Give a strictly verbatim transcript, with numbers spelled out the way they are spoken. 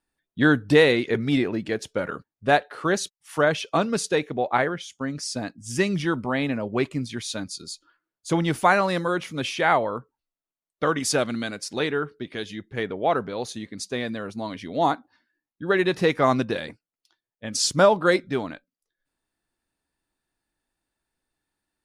your day immediately gets better. That crisp, fresh, unmistakable Irish Spring scent zings your brain and awakens your senses. So when you finally emerge from the shower thirty-seven minutes later, because you pay the water bill so you can stay in there as long as you want, you're ready to take on the day and smell great doing it.